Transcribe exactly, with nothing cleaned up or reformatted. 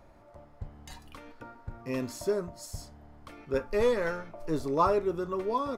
And since the air is lighter than the water,